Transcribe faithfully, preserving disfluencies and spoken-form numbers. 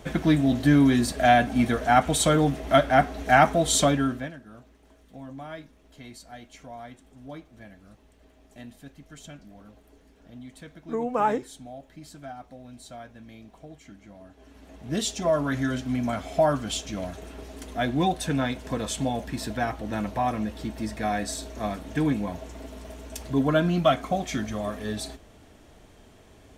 Typically we'll do is add either apple cider, uh, ap apple cider vinegar, or in my case I tried white vinegar and fifty percent water. And you typically will put a small piece of apple inside the main culture jar. This jar right here is going to be my harvest jar. I will tonight put a small piece of apple down the bottom to keep these guys uh, doing well. But what I mean by culture jar is